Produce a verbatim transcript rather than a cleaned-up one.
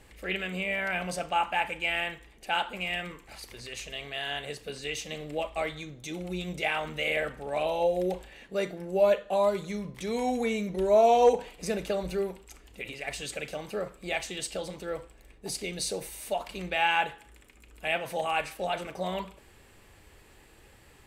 Freedom him here. I almost have bot back again. Topping him. His positioning, man. His positioning. What are you doing down there, bro? Like, what are you doing, bro? He's going to kill him through. Dude, he's actually just going to kill him through. He actually just kills him through. This game is so fucking bad. I have a full Hodge. Full Hodge on the clone.